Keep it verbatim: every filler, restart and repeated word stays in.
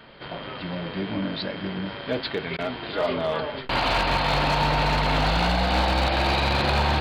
Do you want a big one, or is that good enough? That's good enough, because I'll know.